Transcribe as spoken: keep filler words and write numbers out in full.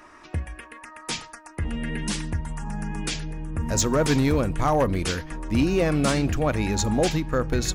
As a revenue and power meter, the E M nine twenty is a multi-purpose